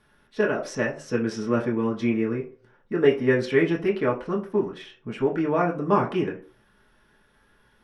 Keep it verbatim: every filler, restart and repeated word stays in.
"Shut up, Seth," said Missus Leffingwell genially. "You'll make the young stranger think you're plumb foolish, which won't be wide of the mark, either."